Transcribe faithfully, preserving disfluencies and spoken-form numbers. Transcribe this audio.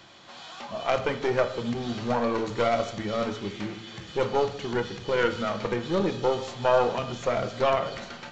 I think they have to move one of those guys, to be honest with you. They're both terrific players now, but they're really both small, undersized guards.